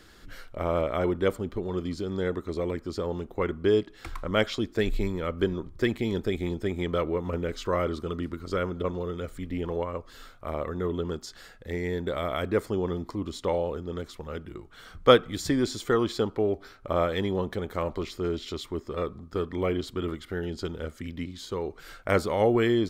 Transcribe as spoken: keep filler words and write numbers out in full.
Uh, I would definitely put one of these in there because I like this element quite a bit. I'm actually thinking, I've been thinking and thinking and thinking about what my next ride is going to be because I haven't done one in F V D in a while, uh, or no limits. And uh, I definitely want to include a stall in the next one I do. But you see, this is fairly simple. Uh, anyone can accomplish this just with uh, the lightest bit of experience in F V D. So as always,